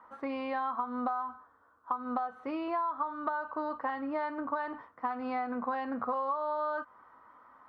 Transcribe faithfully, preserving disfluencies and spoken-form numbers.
Sia hamba, hamba sia hamba ku kan yen quen, kan yen quen ko.